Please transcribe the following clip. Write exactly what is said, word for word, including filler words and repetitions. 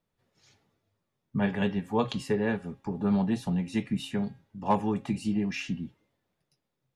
Malgré des voix qui s'élèvent pour demander son exécution, Bravo est exilé au Chili.